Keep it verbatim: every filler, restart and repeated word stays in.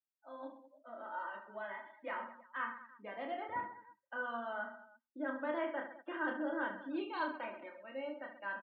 โอ้เออเออเออกลัวแล้วเดี๋ยวอ่ะเดี๋ยวได้ได้ได้เออยังไม่ได้จัดการสถานที่งานแต่งยังไม่ได้จัดการ